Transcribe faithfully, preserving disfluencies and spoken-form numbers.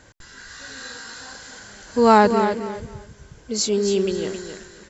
ладно извини меня